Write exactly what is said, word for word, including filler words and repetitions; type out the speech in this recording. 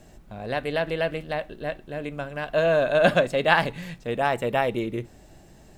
แลบลิ้นแลบลิ้นแลบลิ้นแลบแลบลิ้นมาข้างหน้าเออเออใช้ได้ใช้ได้ใช้ได้ดีดี